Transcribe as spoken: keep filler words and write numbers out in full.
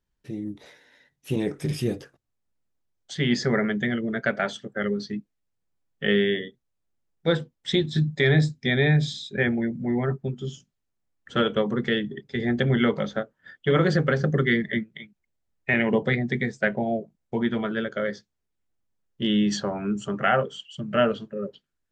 sin, sin electricidad. Sí, seguramente en alguna catástrofe, algo así. Eh, pues sí, sí, tienes, tienes eh, muy, muy buenos puntos, sobre todo porque hay, que hay gente muy loca. O sea, yo creo que se presta porque en, en, en Europa hay gente que está como un poquito mal de la cabeza y son, son raros, son raros, son raros.